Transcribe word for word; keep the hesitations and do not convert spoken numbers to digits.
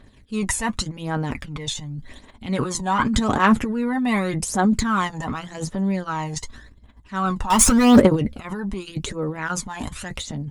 He accepted me on that condition, and it was not until after we were married some time that my husband realized how impossible it would ever be to arouse my affection